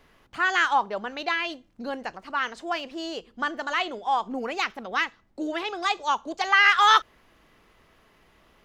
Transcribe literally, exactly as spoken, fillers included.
ถ้าลาออกเดี๋ยวมันไม่ได้เงินจากรัฐบาลมาช่วยพี่มันจะมาไล่หนูออกหนูน่ะอยากจะแบบว่ากูไม่ให้มึงไล่กูออกกูจะลาออก